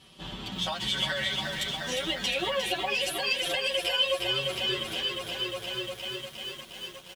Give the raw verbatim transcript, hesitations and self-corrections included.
Shots returning. Gloom and doom? Is that what you said a minute ago?